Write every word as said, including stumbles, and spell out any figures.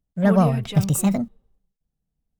Reward fifty-seven.